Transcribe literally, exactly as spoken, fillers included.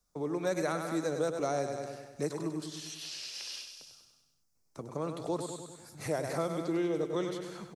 بقول لهم يا جدعان في ده، انا باكل عادي. لقيت كله بيقول طب وكمان انتوا خرص يعني كمان بتقولوا لي ما تاكلش.